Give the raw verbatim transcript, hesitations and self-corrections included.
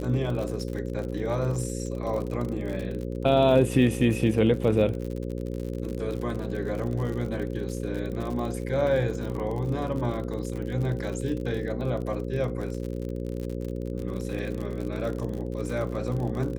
tenía las expectativas a otro nivel. Ah, sí, sí, sí, suele pasar. Entonces, bueno, llegar a un juego en el que usted nada más cae, se roba un arma, construye una casita y gana la partida, pues, no sé, no, no era como, o sea, para ese momento